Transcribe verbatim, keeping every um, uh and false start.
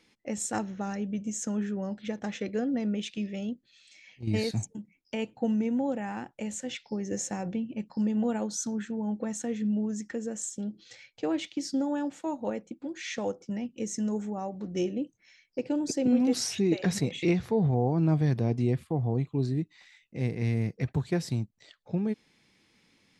essa vibe de São João, que já tá chegando, né, mês que vem, é, Isso. assim, é comemorar essas coisas, sabe? É comemorar o São João com essas músicas assim, que eu acho que isso não é um forró, é tipo um shot, né? Esse novo álbum dele. É que eu não sei muito Não esses sei, assim, termos. é forró, na verdade, é forró, inclusive, é, é, é porque, assim, como